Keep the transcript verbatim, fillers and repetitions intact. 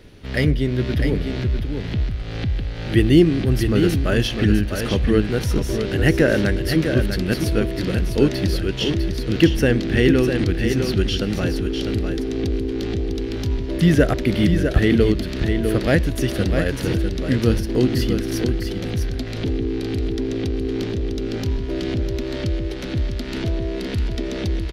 Eingehende Bedrohung. Eingehende Bedrohung. Wir nehmen uns Wir mal nehmen das Beispiel das des Corporate-Netzes. Ein Hacker erlangt Zugriff zum Netzwerk über einen O T-Switch und gibt seinen Payload über diesen Switch dann weiter. Dieser abgegebene Payload verbreitet sich dann weiter über das O T-Netzwerk.